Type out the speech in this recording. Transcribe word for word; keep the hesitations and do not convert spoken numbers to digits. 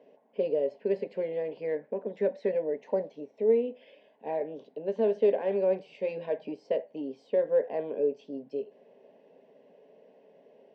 Hey guys, Pugasic twenty-nine here. Welcome to episode number twenty-three, and in this episode I'm going to show you how to set the server M O T D.